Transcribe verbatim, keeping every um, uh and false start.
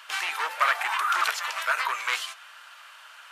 Tigo para que tú puedas comprar con México.